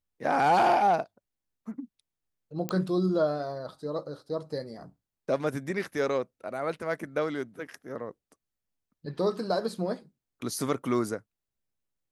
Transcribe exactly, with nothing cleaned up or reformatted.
يا ممكن تقول آه، اختيار اختيار تاني يعني. طب ما تديني اختيارات، انا عملت معاك الدولي واديتك اختيارات. انت قلت اللعيب اسمه ايه؟ كريستوفر كلوزا.